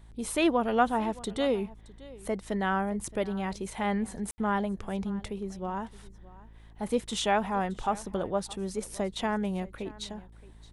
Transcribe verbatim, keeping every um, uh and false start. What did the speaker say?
"You see what a lot I have to do," said Fanarin, spreading out his hands and smiling, pointing to his wife, as if to show how impossible it was to resist so charming a creature.